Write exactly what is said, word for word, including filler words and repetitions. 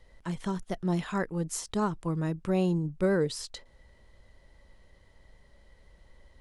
I thought that my heart would stop or my brain burst.